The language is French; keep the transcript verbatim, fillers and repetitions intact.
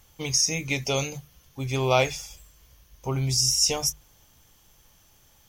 Remixé Get On With Your Life pour le musicien Stevie Wonder.